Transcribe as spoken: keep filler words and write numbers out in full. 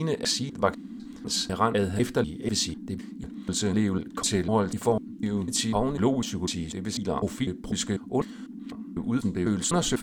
af sit vaccins rand efterlige efterlige det vil leve til mål de får unity og logisk det vil sige profilprotiske ud uden bevægelse undersøg